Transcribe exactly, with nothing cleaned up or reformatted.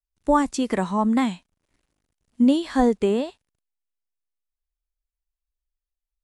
ปัวจีกระหอมแน่นี่เฮลเต